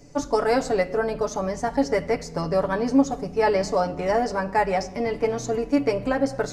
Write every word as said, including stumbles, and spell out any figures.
Los correos electrónicos o mensajes de texto de organismos oficiales o entidades bancarias en el que nos soliciten claves personales